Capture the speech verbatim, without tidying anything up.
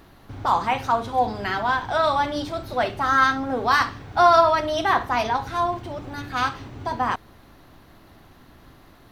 ต่อให้เขาชมนะว่าเออวันนี้ชุดสวยจังหรือว่าเออวันนี้แบบใส่แล้วเข้าชุดนะคะแต่แบบ